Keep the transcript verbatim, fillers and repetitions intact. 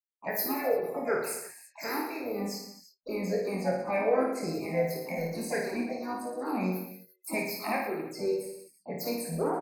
That's my old first. Happiness is a, is a priority, and it's and just like anything else in life, takes effort. It takes it takes work.